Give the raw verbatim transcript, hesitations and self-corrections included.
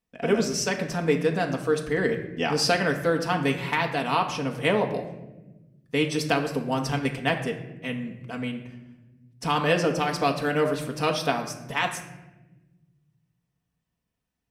But it was the second time they did that in the first period. Yeah. The second or third time they had that option available. They just, that was the one time they connected. And, I mean, Tom Izzo talks about turnovers for touchdowns. That's